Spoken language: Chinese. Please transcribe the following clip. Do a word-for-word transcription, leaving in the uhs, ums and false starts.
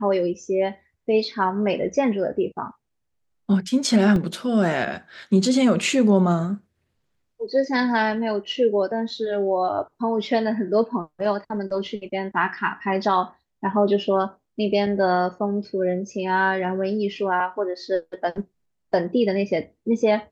还会有一些非常美的建筑的地方。哦，听起来很不错哎。你之前有去过吗？我之前还没有去过，但是我朋友圈的很多朋友他们都去那边打卡拍照，然后就说那边的风土人情啊、人文艺术啊，或者是本本地的那些那些